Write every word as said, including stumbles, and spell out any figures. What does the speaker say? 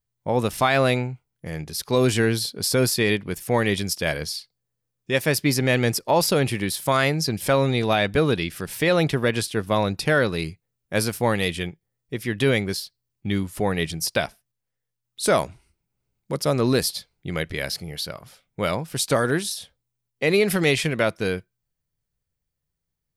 all the filing and disclosures associated with foreign agent status. The F S B's amendments also introduce fines and felony liability for failing to register voluntarily as a foreign agent if you're doing this new foreign agent stuff. So, what's on the list, you might be asking yourself? Well, for starters, any information about the